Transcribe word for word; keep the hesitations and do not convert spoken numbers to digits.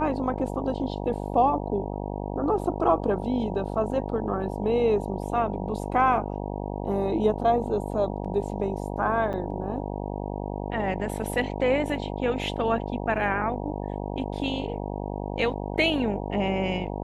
mais uma questão da gente ter foco na nossa própria vida, fazer por nós mesmos, sabe? Buscar é, ir atrás dessa, desse bem-estar, né? É, dessa certeza de que eu estou aqui para algo e que eu tenho é,